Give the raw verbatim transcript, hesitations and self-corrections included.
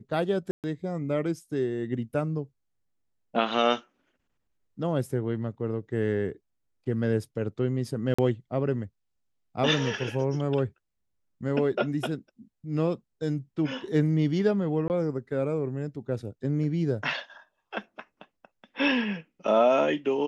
cállate, deja de andar este, gritando. Ajá. No, este güey me acuerdo que, que me despertó y me dice, me voy, ábreme, ábreme, por favor, me voy, me voy. Dice, no, en tu, en mi vida me vuelvo a quedar a dormir en tu casa, en mi vida. Ay, no,